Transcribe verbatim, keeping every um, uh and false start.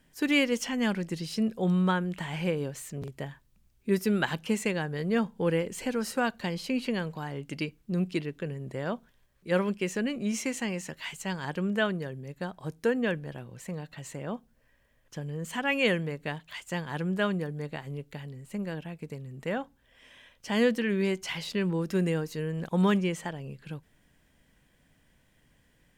수리엘의 찬양으로 들으신 온맘 다해였습니다. 요즘 마켓에 가면요, 올해 새로 수확한 싱싱한 과일들이 눈길을 끄는데요. 여러분께서는 이 세상에서 가장 아름다운 열매가 어떤 열매라고 생각하세요? 저는 사랑의 열매가 가장 아름다운 열매가 아닐까 하는 생각을 하게 되는데요. 자녀들을 위해 자신을 모두 내어주는 어머니의 사랑이 그렇고,